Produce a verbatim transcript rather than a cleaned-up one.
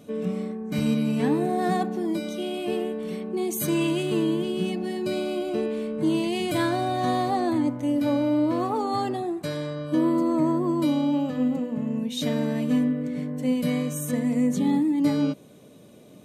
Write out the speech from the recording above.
मेरे आपके नसीब में ये रात हो ना हो, शायद फिर इस जन्म